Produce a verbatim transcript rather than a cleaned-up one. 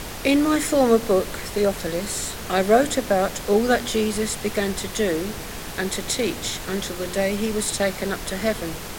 In my former book, Theophilus, I wrote about all that Jesus began to do and to teach until the day he was taken up to heaven.